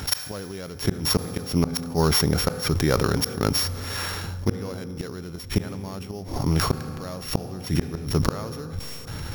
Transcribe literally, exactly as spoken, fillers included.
slightly out of tune so I get some nice chorusing effects with the other instruments. I'm going to go ahead and get rid of this piano module. I'm going to click the browse folder to get rid of the browser.